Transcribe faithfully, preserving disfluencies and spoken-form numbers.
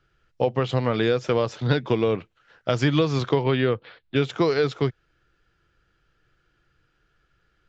o personalidad se basa en el color. Así los escojo yo. Yo esco escogí